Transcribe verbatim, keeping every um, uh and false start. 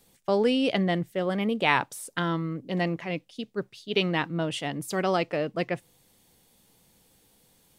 fully and then fill in any gaps, um, and then kind of keep repeating that motion, sort of like a like a